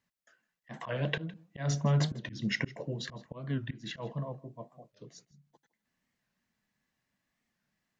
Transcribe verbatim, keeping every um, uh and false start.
Er feierte erstmals mit diesem Stück große Erfolge, die sich auch in Europa fortsetzten.